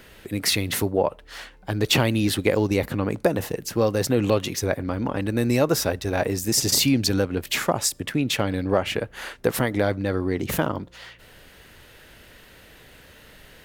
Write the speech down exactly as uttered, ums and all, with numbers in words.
in exchange for what? And the Chinese will get all the economic benefits. Well, there's no logic to that in my mind. And then the other side to that is this assumes a level of trust between China and Russia that, frankly, I've never really found.